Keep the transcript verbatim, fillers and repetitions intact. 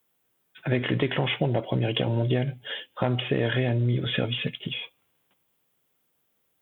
Avec le déclenchement de la Première Guerre mondiale, Ramsay est réadmis au service actif.